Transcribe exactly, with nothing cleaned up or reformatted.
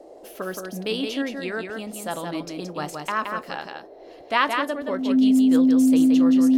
first, first major, major European, European settlement in West, West Africa. Africa. That's, That's where the Portuguese built Saint George's